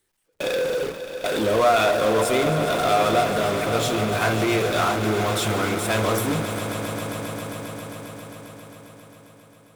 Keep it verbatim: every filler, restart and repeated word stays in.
اللي هو هو فين؟ آه لا ده ما حضرش الامتحان ليه، عنده ماتش مهم، فاهم قصدي؟